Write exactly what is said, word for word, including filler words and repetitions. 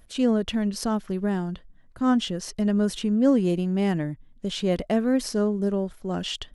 Sheila turned softly round, conscious in a most humiliating manner that she had ever so little flushed.